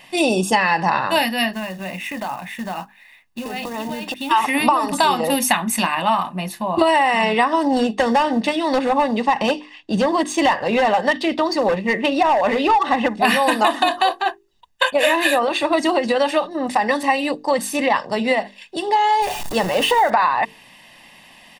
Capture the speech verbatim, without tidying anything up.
记一下它，对对对对，是的，是的，因对，为因不然就真为平时用不忘记了。到就想不起来了，没错。对，然后你等到你真用的时候，你就发现，哎，已经过期两个月了，那这东西我是这药我是用还是不用呢？也然后有的时候就会觉得说，嗯，反正才用过期两个月，应该也没事儿吧。